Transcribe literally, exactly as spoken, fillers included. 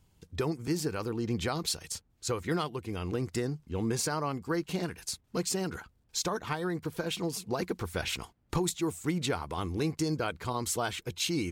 don't visit other leading job sites. So if you're not looking on LinkedIn, you'll miss out on great candidates like Sandra. Start hiring professionals like a professional. Post your free job on linkedin dot com slash achieve